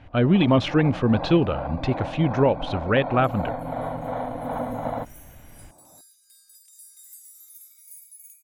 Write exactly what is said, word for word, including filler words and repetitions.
I really must ring for Matilda and take a few drops of red lavender.